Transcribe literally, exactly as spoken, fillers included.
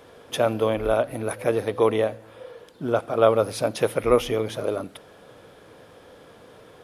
escuchando en, la, en las calles de Coria las palabras de Sánchez Ferlosio, que se adelantó.